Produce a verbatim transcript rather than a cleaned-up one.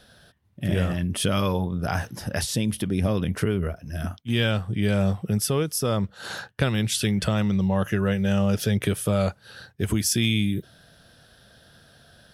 And yeah. so that, that seems to be holding true right now. Yeah, yeah. And so it's um, kind of an interesting time in the market right now. I think if uh, if we see